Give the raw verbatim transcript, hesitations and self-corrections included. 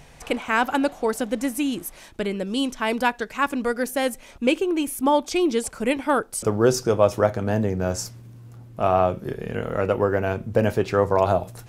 can have on the course of the disease. But in the meantime, Doctor Kaffenberger says making these small changes couldn't hurt. The risk of us recommending this uh, you know, are that we're going to benefit your overall health.